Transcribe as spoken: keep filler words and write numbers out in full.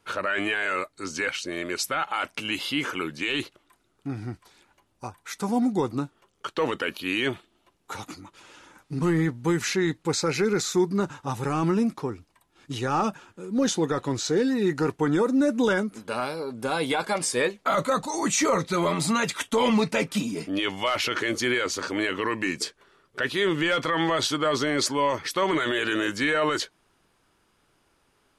Хороняю здешние места от лихих людей. Угу. А что вам угодно? Кто вы такие? Как? Мы бывшие пассажиры судна Авраам Линкольн. Я, мой слуга консель и гарпунер Нед Ленд. Да, да, я консель. А какого черта вам знать, кто мы такие? Не в ваших интересах мне грубить. Каким ветром вас сюда занесло? Что вы намерены делать?